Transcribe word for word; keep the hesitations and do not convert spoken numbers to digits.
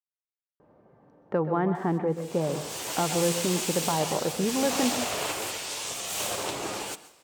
The one hundredth day of listening to the Bible. If you've listened